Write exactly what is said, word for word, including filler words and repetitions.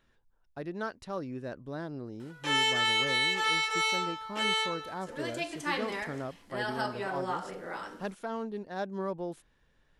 I did not tell you that Blandly, who, by the way, is to send a consort after really us if we don't there, turn up by the end of August, had found an admirable...